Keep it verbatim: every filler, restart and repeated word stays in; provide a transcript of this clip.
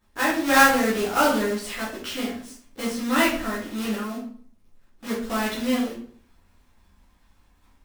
I'd rather the others have a chance. It's my party, you know, replied Millie.